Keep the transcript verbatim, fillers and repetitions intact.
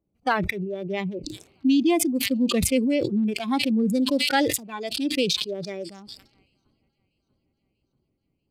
गिरफ्तार कर लिया गया है। मीडिया से गुफ्तगू करते हुए उन्होंने कहा कि मुलजिम को कल अदालत में पेश किया जाएगा।